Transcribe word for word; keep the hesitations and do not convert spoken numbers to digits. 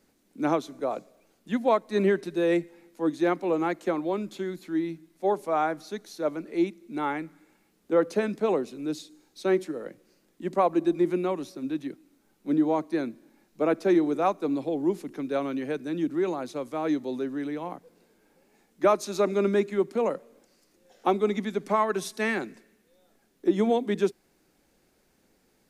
in the house of God. You've walked in here today, for example, and I count one, two, three, four, five, six, seven, eight, nine. There are ten pillars in this sanctuary. You probably didn't even notice them, did you, when you walked in? But I tell you, without them, the whole roof would come down on your head, and then you'd realize how valuable they really are. God says, I'm going to make you a pillar. I'm going to give you the power to stand. You won't be just